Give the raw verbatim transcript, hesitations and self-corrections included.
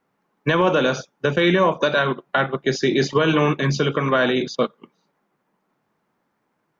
Nevertheless, the failure of that advocacy is well known in Silicon Valley circles.